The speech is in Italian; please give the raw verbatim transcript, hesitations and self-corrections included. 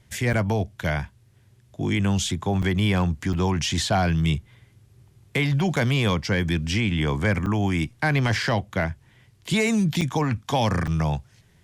fiera bocca, cui non si convenian più dolci salmi, e il duca mio, cioè Virgilio, ver lui, anima sciocca, tienti col corno,